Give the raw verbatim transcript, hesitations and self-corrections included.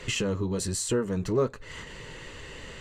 Elisha, who was his servant, "Look,